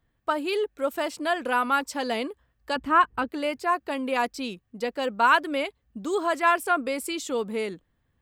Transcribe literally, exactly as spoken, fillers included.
पहिल professional drama छलनि कथा अकलेचा कंड्याची, जकर बादमे दू हजार सँ बेसी शो भेल।